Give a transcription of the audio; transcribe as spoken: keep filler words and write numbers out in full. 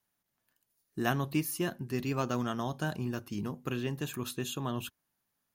La notizia deriva da una nota in latino presente sullo stesso manoscritto.